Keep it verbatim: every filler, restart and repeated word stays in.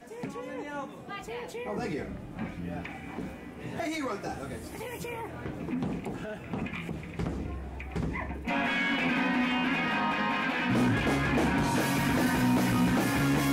Oh, thank you. Hey, he wrote that. Okay.